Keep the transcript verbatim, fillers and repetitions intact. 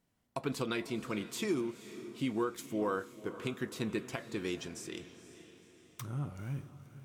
Up until nineteen twenty-two, he worked for the Pinkerton Detective Agency. Oh, right.